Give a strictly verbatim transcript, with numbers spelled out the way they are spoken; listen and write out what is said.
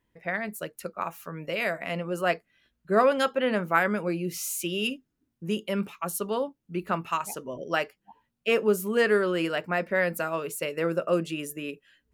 My parents like took off from there. And it was like growing up in an environment where you see the impossible become possible. Yeah. Like it was literally like my parents, I always say they were the O Gs, the